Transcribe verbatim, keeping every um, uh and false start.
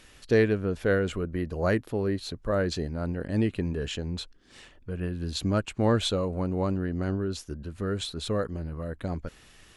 state of affairs would be delightfully surprising under any conditions, but it is much more so when one remembers the diverse assortment of our company.